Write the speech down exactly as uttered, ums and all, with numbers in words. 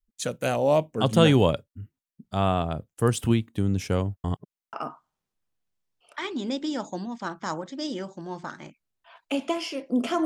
shut the hell up? Or I'll tell you what. Uh, first week doing the show. Uh, 哦，哎，你那边有红磨坊，法国这边也有红磨坊，哎。哎，但是你看。